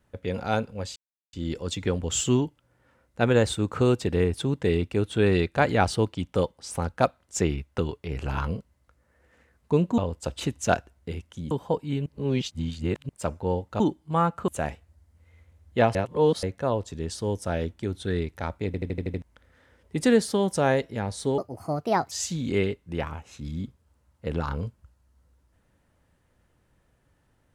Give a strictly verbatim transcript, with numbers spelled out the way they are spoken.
平安，我是欧志强牧师。咱要来思考一个主题，叫做“甲耶稣基督三甲坐道的人”。根据十七节的记录福音，因为二月十五到马可在耶稣来到一个所在，叫做加百列。伫这个所在，耶稣有呼召四个掠鱼的人。